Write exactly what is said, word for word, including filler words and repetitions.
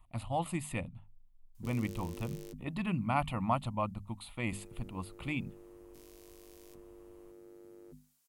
As Halsey said, when we told him, it didn't matter much about the cook's face if it was clean.